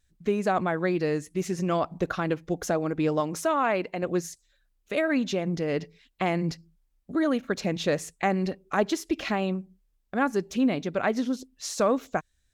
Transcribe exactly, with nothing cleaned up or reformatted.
these aren't my readers. This is not the kind of books I want to be alongside. And it was very gendered and really pretentious. And I just became, I mean, I was a teenager, but I just was so fascinated